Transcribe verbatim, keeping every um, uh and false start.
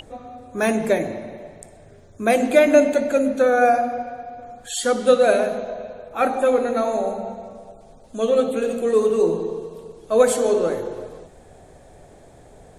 Mankind. Mankind ಅಂತಕ್ಕಂಥ ಶಬ್ದದ ಅರ್ಥವನ್ನು ನಾವು ಮೊದಲು ತಿಳಿದುಕೊಳ್ಳುವುದು ಅವಶ್ಯವಾಗಿದೆ.